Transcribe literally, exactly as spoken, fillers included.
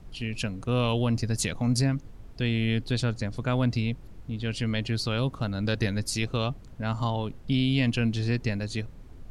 去整个问题的解空间。对于最小点覆盖问题，你就去枚举所有可能的点的集合，然后一一验证这些点的集合